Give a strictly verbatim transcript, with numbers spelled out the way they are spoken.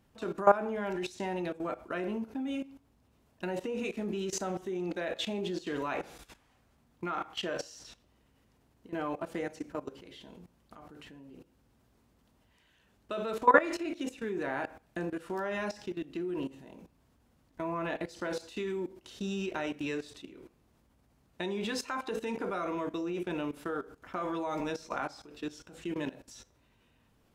to broaden your understanding of what writing can be. And I think it can be something that changes your life, not just, you know, a fancy publication opportunity. But before I take you through that, and before I ask you to do anything, I want to express two key ideas to you. And you just have to think about them or believe in them for however long this lasts, which is a few minutes.